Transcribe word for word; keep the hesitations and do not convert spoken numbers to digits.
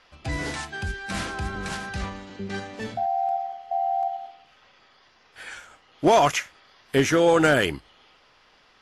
What is your name?